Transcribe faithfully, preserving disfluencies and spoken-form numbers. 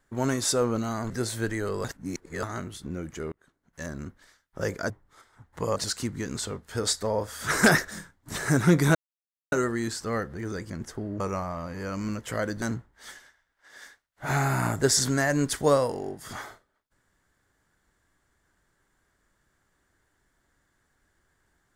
one eighty-seven, uh, this video, like, yeah, times, no joke, and, like, I, but I just keep getting so pissed off, and I'm gonna restart, because I can tool, but, uh, yeah, I'm gonna try it again. Ah, this is Madden twelve.